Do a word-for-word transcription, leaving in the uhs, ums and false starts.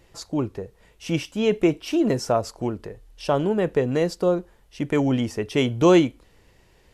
asculte și știe pe cine să asculte, și anume pe Nestor și pe Ulise, cei doi